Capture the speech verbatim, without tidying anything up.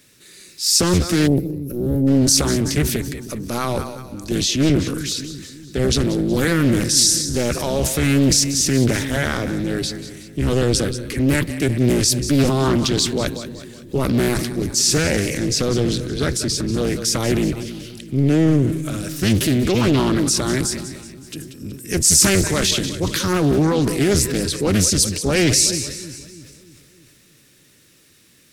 something scientific about this universe. There's an awareness that all things seem to have, and there's, you know, there's a connectedness beyond just what what math would say. And so there's there's actually some really exciting new uh, thinking going on in science. It's the same question. What kind of world is this? What is this place